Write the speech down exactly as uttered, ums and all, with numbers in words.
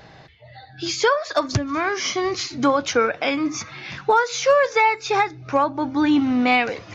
He thought of the merchant's daughter and was sure that she had probably married.